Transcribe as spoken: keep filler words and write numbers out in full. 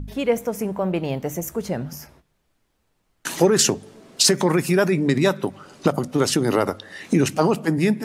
corregir estos inconvenientes. Escuchemos. Por eso, se corregirá de inmediato la facturación errada y los pagos pendientes